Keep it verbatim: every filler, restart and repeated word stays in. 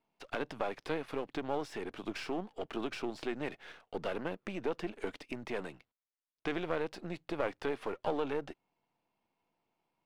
er et verktøy for å optimalisere produksjon og produksjonslinjer, og dermed bidra til økt inntjening. Det vil være et nyttig verktøy for alle ledd